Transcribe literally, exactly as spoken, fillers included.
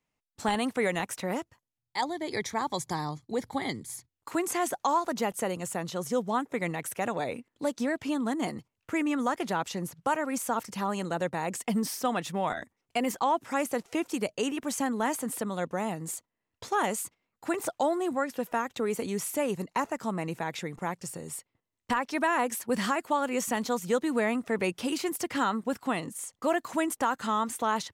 Planning for your next trip? Elevate your travel style with Quince. Quince has all the jet-setting essentials you'll want for your next getaway, like European linen, premium luggage options, buttery soft Italian leather bags, and so much more. And is all priced at fifty to eighty percent less than similar brands. Plus, Quince only works with factories that use safe and ethical manufacturing practices. Pack your bags with high-quality essentials you'll be wearing for vacations to come with Quince. Go to quince.com slash